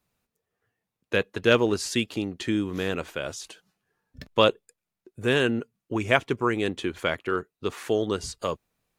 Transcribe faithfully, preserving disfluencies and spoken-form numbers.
that the devil is seeking to manifest. But then we have to bring into factor the fullness of